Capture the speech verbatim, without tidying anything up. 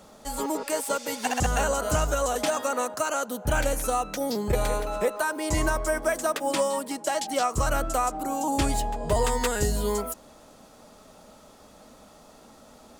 Quer saber de nada. Ela trava, ela joga na cara do tralha essa bunda. Eita menina perfeita, pulou de teste e agora tá bruxa. Bola mais um.